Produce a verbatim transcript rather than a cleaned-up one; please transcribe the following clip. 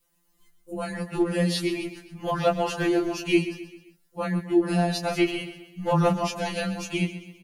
Quan l'octubre és finit, mor la mosca i el mosquit. Quan l'octubre està finit, mor la mosca i el mosquit.